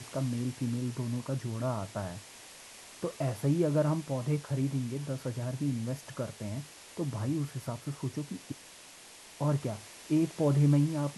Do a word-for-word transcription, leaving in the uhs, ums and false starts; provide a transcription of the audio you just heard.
इसका male female दोनों का जोड़ा आता है। तो ऐसे ही अगर हम पौधे खरीदेंगे, दस हज़ार की इन्वेस्ट करते हैं, तो भाई उस हिसाब से सोचो कि और क्या, एक पौधे में ही आप